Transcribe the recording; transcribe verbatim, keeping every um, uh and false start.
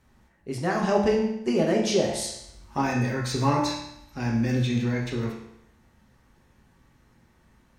is now helping the N H S. Hi, I'm Eric Savant. I'm Managing Director of